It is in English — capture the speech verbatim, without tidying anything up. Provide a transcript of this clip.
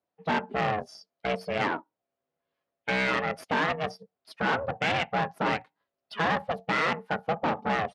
got this A C L. And it started this strong debate where it's like, turf is bad for football players.